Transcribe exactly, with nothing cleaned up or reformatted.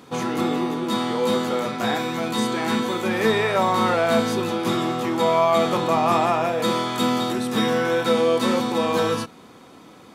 True, your commandments stand, for they are absolute. You are the light.